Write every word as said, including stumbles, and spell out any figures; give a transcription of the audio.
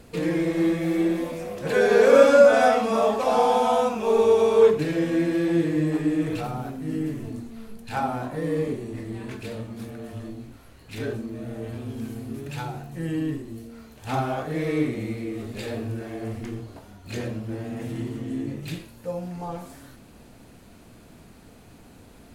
Don't mind.